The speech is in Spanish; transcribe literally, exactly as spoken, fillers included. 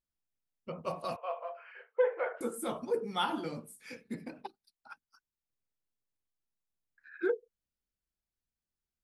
Estos son muy malos.